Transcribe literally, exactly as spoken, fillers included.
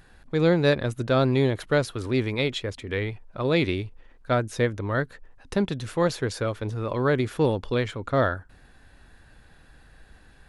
We learned that as the Dawn Noon Express was leaving H yesterday, a lady, God save the mark, attempted to force herself into the already full palatial car.